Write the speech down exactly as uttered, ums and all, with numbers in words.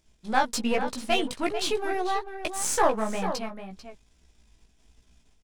Love to be able to faint, wouldn't you, Marilla? It's so romantic.